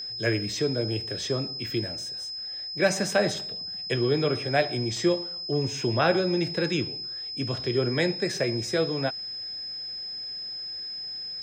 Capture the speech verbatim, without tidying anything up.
la División de Administración y Finanzas. Gracias a esto, el gobierno regional inició un sumario administrativo y posteriormente se ha iniciado una